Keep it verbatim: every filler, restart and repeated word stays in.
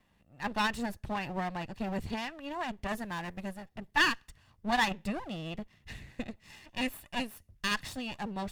I've gotten to this point where I'm like, okay, with him, you know what, it doesn't matter, because in fact, what I do need is is actually emotional